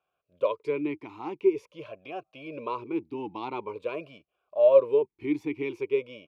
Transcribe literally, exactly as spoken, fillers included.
Doctor نے کہا کہ اس کی ہڈیاں تین ماہ میں دوبارہ بڑھ جائیں گی اور وہ پھر سے کھیل سکے گی۔